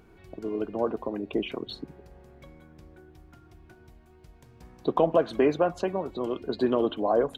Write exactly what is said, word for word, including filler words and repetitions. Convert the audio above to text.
We will ignore the communication received. The complex baseband signal is denoted Y of